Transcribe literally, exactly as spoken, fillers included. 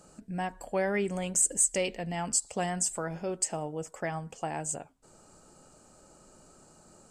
Macquarie Link's estate announced plans for a hotel with Crowne Plaza.